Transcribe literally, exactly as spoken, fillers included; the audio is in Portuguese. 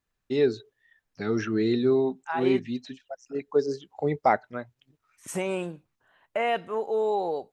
peso, então o joelho eu Aí evito de fazer coisas de com impacto, né. Sim. É, o o